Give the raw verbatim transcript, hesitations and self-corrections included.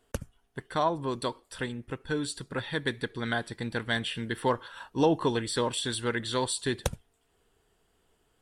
The Calvo Doctrine proposed to prohibit diplomatic intervention before local resources were exhausted.